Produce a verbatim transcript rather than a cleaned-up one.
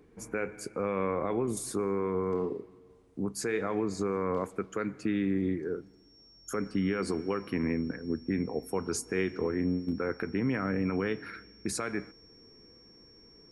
that uh, I was, uh, would say I was, uh, after twenty, uh, twenty years of working in within or for the state or in the academia, in a way, decided